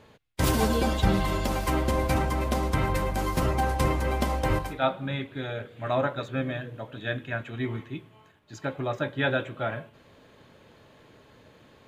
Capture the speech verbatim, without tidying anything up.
रात में एक मढ़ौरा कस्बे में डॉक्टर जैन के यहाँ चोरी हुई थी, जिसका खुलासा किया जा चुका है।